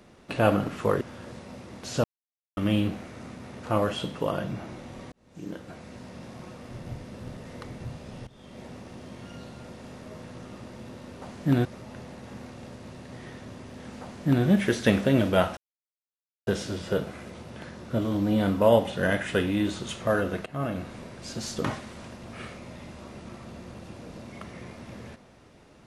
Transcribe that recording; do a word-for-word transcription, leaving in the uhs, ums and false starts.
cabinet for you. So main power supply unit. And, a, and an interesting thing about this is that the little neon bulbs are actually used as part of the counting system.